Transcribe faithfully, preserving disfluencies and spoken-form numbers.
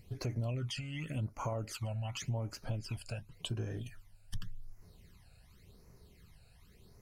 The technology and parts were much more expensive than today.